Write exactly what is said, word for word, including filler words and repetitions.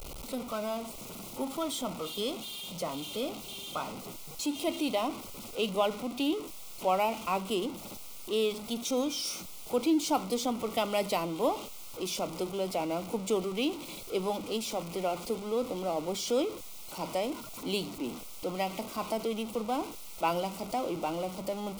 প্রচার করার কুফল সম্পর্কে জানতে পারব। শিক্ষার্থীরা, এই গল্পটি পড়ার আগে এর কিছু কঠিন শব্দ সম্পর্কে আমরা জানব। এই শব্দগুলো জানা খুব জরুরি এবং এই শব্দের অর্থগুলো তোমরা অবশ্যই খাতায় লিখবে। তোমরা একটা খাতা তৈরি করবা, বাংলা খাতা। ওই বাংলা খাতার মধ্যে